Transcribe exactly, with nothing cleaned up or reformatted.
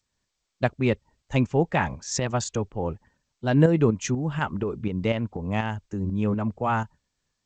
Đặc biệt, thành phố cảng Sevastopol là nơi đồn trú hạm đội Biển Đen của Nga từ nhiều năm qua.